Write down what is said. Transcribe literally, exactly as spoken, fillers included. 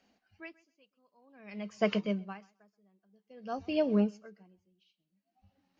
Fritz is a co-owner and executive vice president of the Philadelphia Wings organization.